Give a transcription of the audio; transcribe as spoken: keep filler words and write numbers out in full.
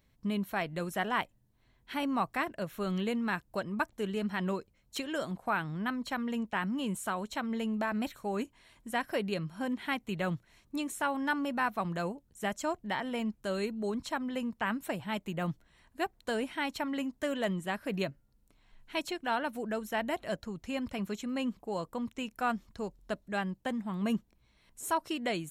nên phải đấu giá lại. Hay mỏ cát ở phường Liên Mạc, quận Bắc Từ Liêm, Hà Nội, trữ lượng khoảng năm trăm lẻ tám nghìn sáu trăm lẻ ba mét khối, giá khởi điểm hơn hai tỷ đồng, nhưng sau năm mươi ba vòng đấu, giá chốt đã lên tới bốn trăm lẻ tám phẩy hai tỷ đồng, gấp tới hai trăm lẻ bốn lần giá khởi điểm. Hay trước đó là vụ đấu giá đất ở Thủ Thiêm, Thành phố Hồ Chí Minh của công ty con thuộc tập đoàn Tân Hoàng Minh. Sau khi đẩy